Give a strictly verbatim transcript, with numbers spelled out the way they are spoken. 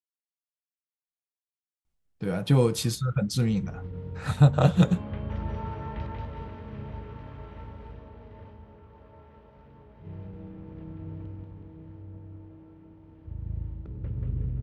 对啊，就其实很致命的。